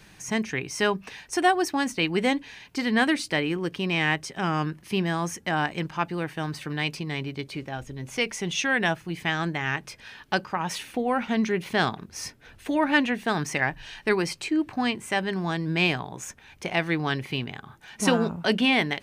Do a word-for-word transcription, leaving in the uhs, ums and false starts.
century. So so that was one study. We then did another study looking at um, females uh, in popular films from nineteen ninety to two thousand six, and sure enough, we found that across four hundred films, four hundred films, Sarah, there was two point seven one males to every one female. So wow. Again, that